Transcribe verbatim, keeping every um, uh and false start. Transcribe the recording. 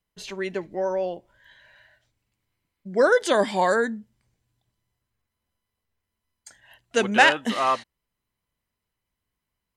to read the rural. Words are hard. The ma- uh,